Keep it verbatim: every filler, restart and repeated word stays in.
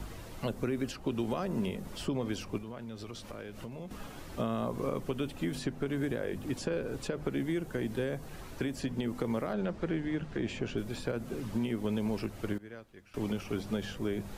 При відшкодуванні, сума відшкодування зростає, тому податківці перевіряють. І це, ця перевірка йде тридцять днів камеральна перевірка, і ще шістдесят днів вони можуть перевіряти, якщо вони щось знайшли